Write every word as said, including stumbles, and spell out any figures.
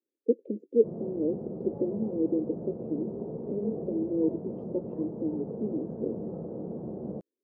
It can split files to download into sections and download each section simultaneously.